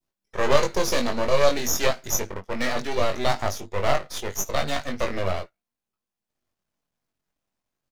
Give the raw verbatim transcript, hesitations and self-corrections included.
Roberto se enamora de Alicia y se propone ayudarla a superar su extraña enfermedad.